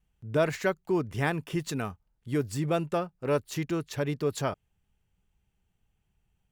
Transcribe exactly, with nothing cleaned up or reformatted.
दर्शकको ध्यान खिच्न यो जीवन्त र छिटो छरितो छ।